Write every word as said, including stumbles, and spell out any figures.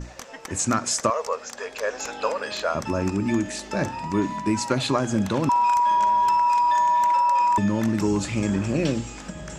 It's not Starbucks, dickhead. It's a donut shop. Like, what do you expect? We're, they specialize in donuts. It normally goes hand in hand.